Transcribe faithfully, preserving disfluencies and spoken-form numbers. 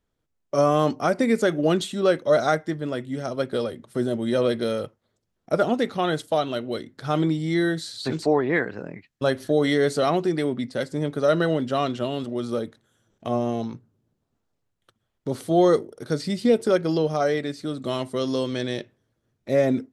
Um, I think it's like once you like are active and like you have like a like for example, you have like a I, th I don't think Connor's fought in like what how many years Like since four years, I think. like four years. So I don't think they would be testing him because I remember when John Jones was like um before because he, he had to like a little hiatus. He was gone for a little minute. And